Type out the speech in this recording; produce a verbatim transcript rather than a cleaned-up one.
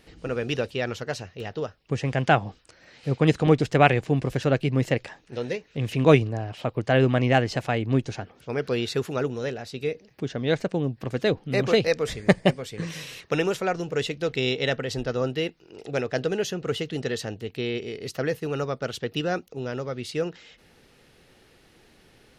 Bueno, benvido aquí a nosa casa e a túa. Pois encantado. Eu coñezco moito este barrio, fui un profesor aquí moi cerca. Donde? En Fingoi, na Facultade de Humanidades xa fai moitos anos. Home, pois eu fui un alumno dela, así que... Pois a mellor hasta foi un profeteu, non é, sei. É posible, é posible. Bueno, imos falar dun proxecto que era presentado onte. Bueno, canto menos é un proxecto interesante, que establece unha nova perspectiva, unha nova visión.